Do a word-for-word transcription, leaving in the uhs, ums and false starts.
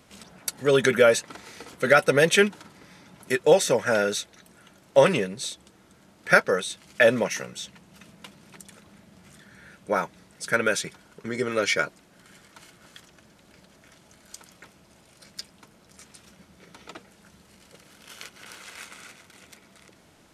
Really good, guys. Forgot to mention, it also has onions, peppers, and mushrooms. Wow, it's kind of messy. Let me give it another shot.